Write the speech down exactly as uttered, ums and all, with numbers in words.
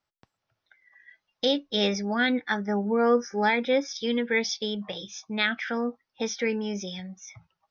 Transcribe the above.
It is one of the world's largest university-based natural history museums.